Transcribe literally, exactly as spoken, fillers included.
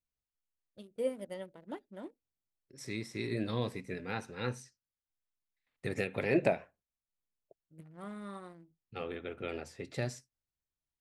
Y tienen que tener un par más, ¿no? Sí, sí, no, sí tiene más, más. Debe tener cuarenta. No. No, yo creo que con las fechas.